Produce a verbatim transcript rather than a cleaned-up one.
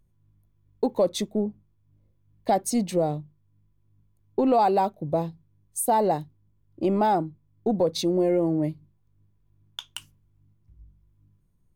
ụkọchukwu, cathedral, ụlọ alakụba, salah, imam, ụbọchị nnwere onwe.